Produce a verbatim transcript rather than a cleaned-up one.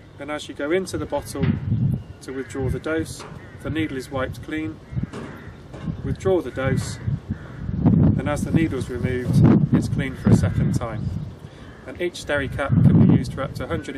And as you go into the bottle to withdraw the dose, the needle is wiped clean, withdraw the dose, and as the needle is removed, it's cleaned for a second time. And each SteriCap can be used for up to one hundred